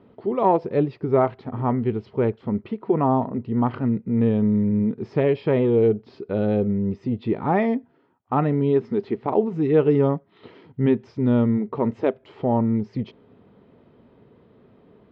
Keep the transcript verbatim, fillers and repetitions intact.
cool aus. Ehrlich gesagt haben wir das Projekt von Picona und die machen einen Cel-Shaded ähm, C G I-Anime, ist eine T V-Serie mit einem Konzept von C G I.